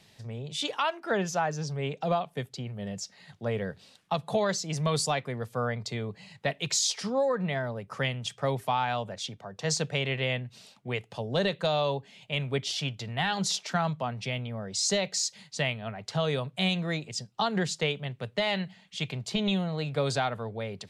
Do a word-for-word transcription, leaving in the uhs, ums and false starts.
me. She uncriticizes me about fifteen minutes later. Of course, he's most likely referring to that extraordinarily cringe profile that she participated in with Politico, in which she denounced Trump on January sixth, saying, when I tell you I'm angry, it's an understatement. But then she continually goes out of her way to